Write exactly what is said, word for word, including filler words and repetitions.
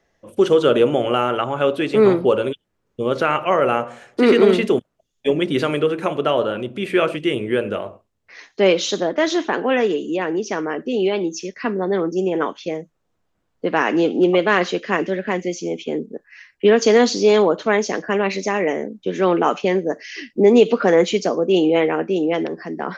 复仇者联盟啦，然后还有最近很嗯火的那个哪吒二啦，这些东西嗯嗯。就流媒体上面都是看不到的，你必须要去电影院的。对，是的，但是反过来也一样，你想嘛，电影院你其实看不到那种经典老片，对吧？你你没办法去看，都是看最新的片子。比如说前段时间我突然想看《乱世佳人》，就是这种老片子，那你不可能去走个电影院，然后电影院能看到，